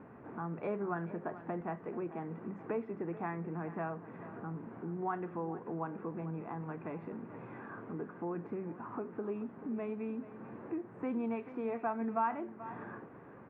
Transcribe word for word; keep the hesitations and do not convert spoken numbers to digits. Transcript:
um, everyone for such a fantastic weekend, especially to the Carrington Hotel. Um, wonderful, wonderful venue and location. I look forward to hopefully, maybe, seeing you next year if I'm invited.